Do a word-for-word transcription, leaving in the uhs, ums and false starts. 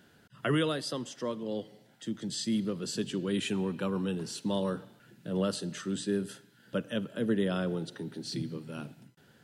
I realize some struggle to conceive of a situation where government is smaller and less intrusive, but everyday Iowans can conceive of that.